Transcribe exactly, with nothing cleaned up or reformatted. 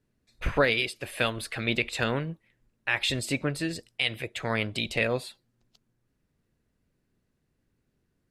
praised the film's comedic tone, action sequences, and Victorian details.